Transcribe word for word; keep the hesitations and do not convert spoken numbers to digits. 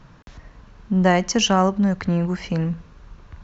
дайте жалобную книгу фильм